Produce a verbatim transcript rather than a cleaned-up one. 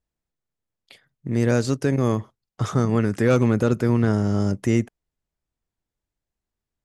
Mira, yo tengo, bueno, te iba a comentar, tengo una tía